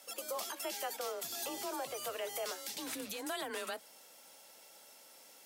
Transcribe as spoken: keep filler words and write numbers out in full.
afecta a todos. Infórmate sobre el tema, incluyendo la nueva